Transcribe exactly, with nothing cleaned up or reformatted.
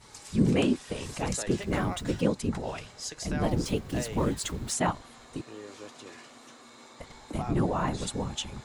You may think I speak now to the guilty boy, and let him take these words to himself. The... That no eye was watching.